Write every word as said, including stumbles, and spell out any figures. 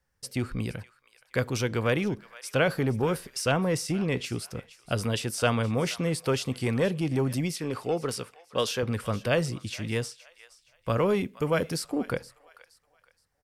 мира. Как уже говорил, страх и любовь – самое сильное чувство, а значит, самые мощные источники энергии для удивительных образов, волшебных фантазий и чудес. Порой бывает и скука.